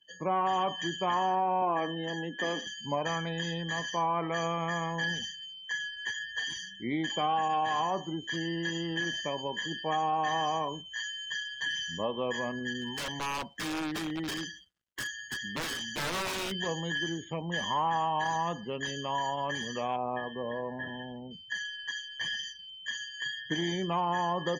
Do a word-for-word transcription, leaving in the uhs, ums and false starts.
प्रार्थिता नियमित स्मरणेन काल एतादृशी तव कृपा भगवन् ममापि दुर्दैवमिदृशमिहाजनिनानुरागम् प्रीणाद